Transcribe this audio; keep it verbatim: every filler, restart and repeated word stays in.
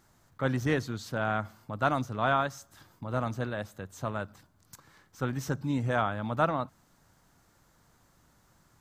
kallis Jeesus, ma tänan selle aja eest, ma tänan selle eest, et sa oled, sa oled lihtsalt nii hea ja ma tänan,